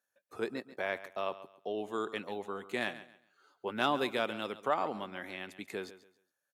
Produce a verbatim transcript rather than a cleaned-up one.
putting it back up over and over again. Well, now they got another problem on their hands because